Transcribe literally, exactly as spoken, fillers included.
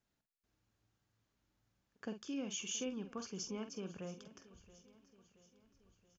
какие ощущения после снятия брекет